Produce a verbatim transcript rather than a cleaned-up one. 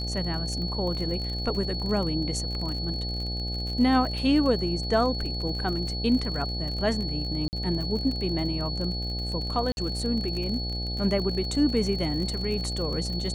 said Alison cordially, but with a growing disappointment. Now, here were these dull people coming to interrupt their pleasant evening, and there wouldn't be many of them, for college would soon begin, and they would be too busy then to read stories and just